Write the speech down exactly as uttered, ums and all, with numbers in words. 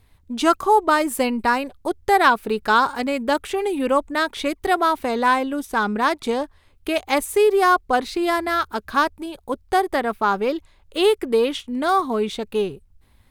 જખો બાયઝેન્ટાઈન ઉત્તર આફ્રિકા અને દક્ષિણ યુરોપના ક્ષેત્રમાં ફેલાયેલું સામ્રાજ્ય કે એસ્સિરિયા પર્શિયાના અખાતની ઉત્તર તરફ આવેલ એક દેશ ન હોઈ શકે.